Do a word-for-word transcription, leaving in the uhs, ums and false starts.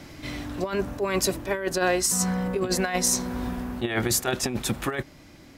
One point of paradise. It was nice. Yeah, we're starting to practice.